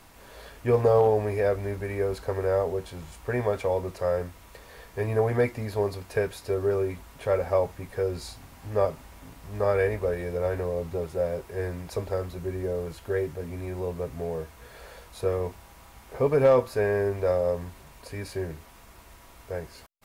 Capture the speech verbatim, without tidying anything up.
You'll know when we have new videos coming out, which is pretty much all the time. And you know, we make these ones with tips to really try to help, because not not anybody that I know of does that, and sometimes the video is great but you need a little bit more. So hope it helps, and um, see you soon. Thanks.